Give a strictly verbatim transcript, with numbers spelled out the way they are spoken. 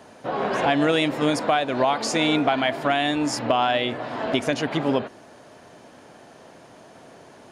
I'm really influenced by the rock scene, by my friends, by the eccentric people.